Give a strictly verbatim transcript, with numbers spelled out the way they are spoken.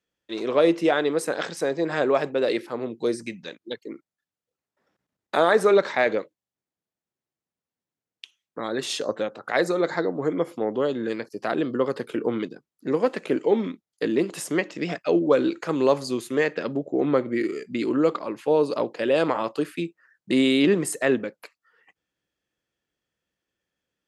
يعني لغاية يعني مثلًا آخر سنتين ها الواحد بدأ يفهمهم كويس جدًا، لكن أنا عايز أقول لك حاجة. معلش قاطعتك، عايز أقول لك حاجة مهمة في موضوع ال إنك تتعلم بلغتك الأم ده، لغتك الأم اللي أنت سمعت بيها أول كام لفظ وسمعت أبوك وأمك بي بيقولوا لك ألفاظ أو كلام عاطفي بيلمس قلبك.